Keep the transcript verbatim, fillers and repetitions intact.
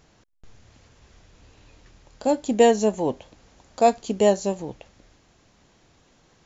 как тебя зовут как тебя зовут